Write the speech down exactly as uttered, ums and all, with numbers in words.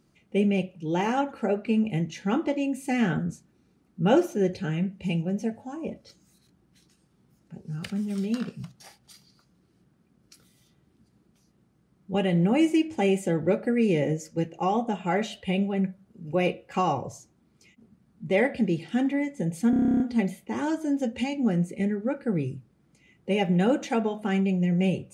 They make loud croaking and trumpeting sounds. Most of the time, penguins are quiet, but not when they're mating. What a noisy place a rookery is with all the harsh penguin calls. There can be hundreds and sometimes thousands of penguins in a rookery. They have no trouble finding their mates.